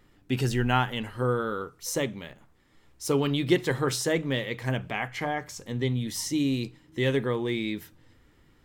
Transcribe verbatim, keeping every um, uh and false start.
because you're not in her segment. So when you get to her segment, it kind of backtracks, and then you see the other girl leave,